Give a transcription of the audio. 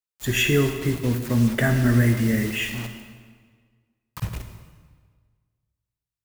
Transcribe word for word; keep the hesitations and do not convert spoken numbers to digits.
to shield people from gamma radiation.